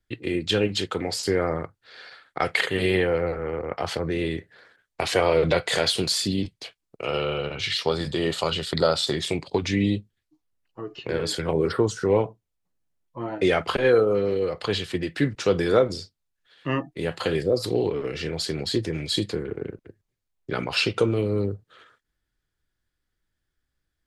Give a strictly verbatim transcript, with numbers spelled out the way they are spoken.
Et, et direct, j'ai commencé à, à créer, euh, à faire des, à faire euh, de la création de sites. Euh, j'ai choisi des, enfin, j'ai fait de la sélection de produits, Ok. euh, ce genre de choses, tu vois. Ouais. Et après, euh, après, j'ai fait des pubs, tu vois, des ads. Hmm. Et après les ads, gros, euh, j'ai lancé mon site et mon site, euh, il a marché comme, euh,